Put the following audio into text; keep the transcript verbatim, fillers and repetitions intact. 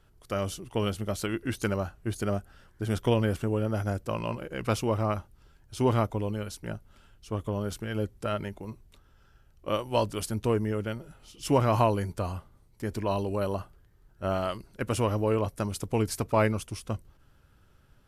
kun tämä on kolonialismin kanssa yhtenevä, yhtenevä. Esimerkiksi kolonialismi voidaan nähdä, että on, on epäsuoraa suoraa kolonialismia. Suora kolonialismi edellyttää niin kuin, ä, valtiollisten toimijoiden suoraa hallintaa tietyllä alueella. Ä, epäsuora voi olla tämmöistä poliittista painostusta.